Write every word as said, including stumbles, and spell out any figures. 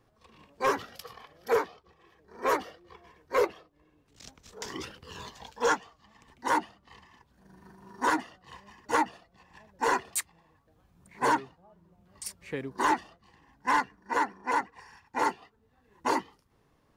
Sheru